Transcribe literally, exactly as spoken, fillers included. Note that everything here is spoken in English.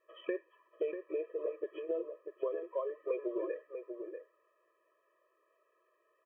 Shifts take place in the fictional, what is called Meguville.